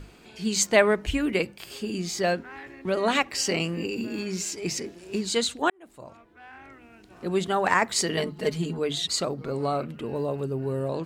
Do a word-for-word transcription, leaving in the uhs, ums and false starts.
He's therapeutic. He's uh, relaxing. He's, he's he's just wonderful. It was no accident that he was so beloved all over the world.